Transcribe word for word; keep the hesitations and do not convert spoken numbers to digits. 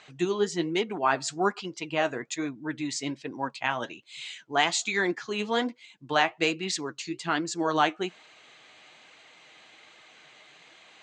doulas and midwives working together to reduce infant mortality. Last year in Cleveland, Black babies were two times more likely